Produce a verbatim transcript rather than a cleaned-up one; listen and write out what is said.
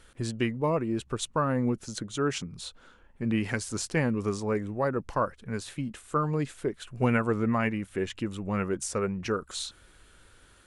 His big body is perspiring with his exertions, and he has to stand with his legs wide apart and his feet firmly fixed whenever the mighty fish gives one of its sudden jerks.